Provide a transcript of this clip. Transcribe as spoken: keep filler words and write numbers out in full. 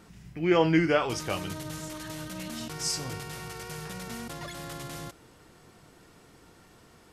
We all knew that was coming. Son.